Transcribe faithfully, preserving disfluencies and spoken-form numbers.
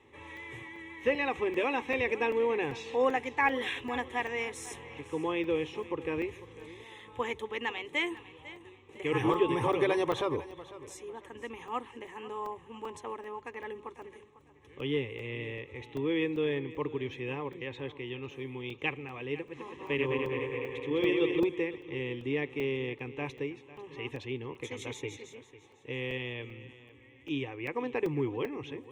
Celia Lafuente. Hola Celia, ¿qué tal? Muy buenas. Hola, ¿qué tal? Buenas tardes. ¿Y cómo ha ido eso por Cádiz? Pues estupendamente. Qué orgullo, mejor, mejor que el año pasado. Sí, bastante mejor, dejando un buen sabor de boca, que era lo importante. Oye, eh, estuve viendo en, por curiosidad, porque ya sabes que yo no soy muy carnavalero, pero, pero, pero, pero estuve viendo Twitter el día que cantasteis, se dice así, ¿no? Que sí, cantasteis. Sí, sí, sí, sí. Eh, y había comentarios muy buenos, ¿eh?